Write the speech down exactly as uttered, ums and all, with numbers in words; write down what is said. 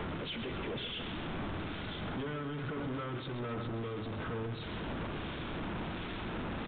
That's ridiculous. Yeah, we've got loads and loads and loads of praise.